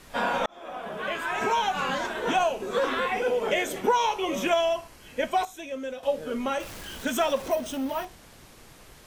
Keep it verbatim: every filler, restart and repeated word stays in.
It's problems. Yo, it's problems, y'all. If I see him in an open mic, because I'll approach him like,